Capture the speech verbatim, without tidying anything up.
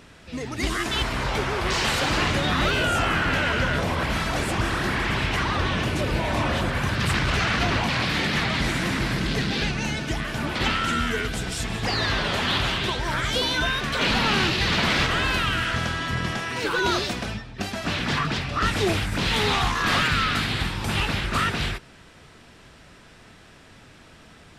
眠れ。